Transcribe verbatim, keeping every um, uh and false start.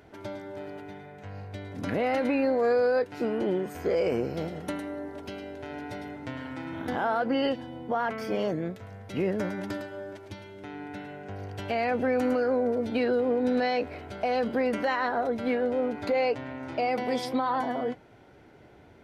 Every word you said, I'll be watching you. Every move you make, every vow you take, every smile